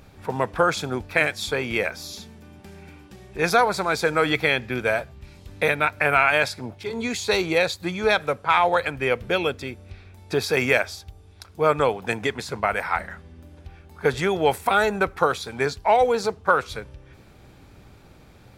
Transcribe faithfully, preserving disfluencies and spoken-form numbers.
from a person who can't say yes. Is that when somebody said, no, you can't do that? And I, and I ask him, can you say yes? Do you have the power and the ability to say yes? Well, no, then get me somebody higher. Because you will find the person. There's always a person